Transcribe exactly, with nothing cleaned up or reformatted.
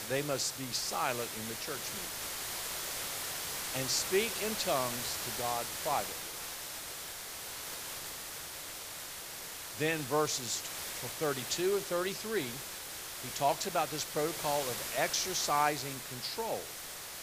they must be silent in the church meeting and speak in tongues to God privately. Then verses thirty-two and thirty-three, he talks about this protocol of exercising control.